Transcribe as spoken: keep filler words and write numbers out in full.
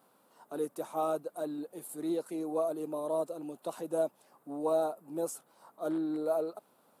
الاتحاد الإفريقي والإمارات المتحدة ومصر.